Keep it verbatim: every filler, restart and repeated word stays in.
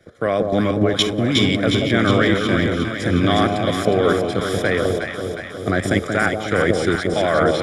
a problem of which we as a generation cannot afford to fail. And I think that choice is ours.